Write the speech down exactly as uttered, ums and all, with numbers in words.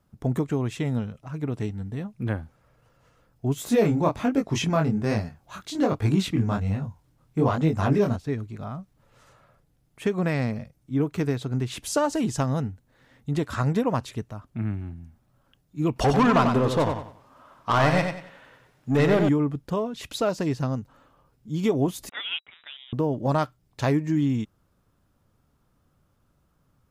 본격적으로 시행을 하기로 돼 있는데요. 네. 오스트리아 인구가 팔백구십만인데 확진자가 백이십일만이에요. 이게 완전히 난리가 났어요, 여기가. 최근에 이렇게 돼서 근데 십사 세 이상은 이제 강제로 맞추겠다. 음. 이걸 법을, 법을 만들어서, 만들어서 아예 내년 이월부터 십사 세 이상은 이게 오스트리아도 워낙 자유주의